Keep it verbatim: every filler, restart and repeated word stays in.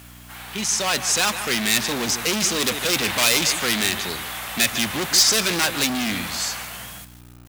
His side, South Fremantle, was easily defeated by East Fremantle. Matthew Brooks, Seven Nightly News.